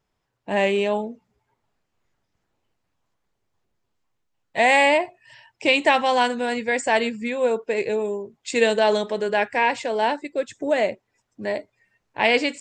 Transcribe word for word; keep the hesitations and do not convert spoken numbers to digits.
Aí eu. É. Quem tava lá no meu aniversário e viu eu, pe- eu tirando a lâmpada da caixa lá, ficou tipo, ué, né? Aí a gente